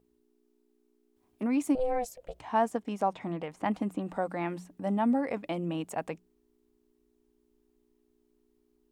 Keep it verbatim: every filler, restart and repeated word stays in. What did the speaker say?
In recent years, because of these alternative sentencing programs, the number of inmates at the